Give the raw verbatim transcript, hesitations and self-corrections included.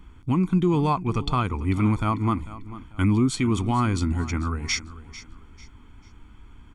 One can do a lot with a title even without money, and Lucy was wise in her generation.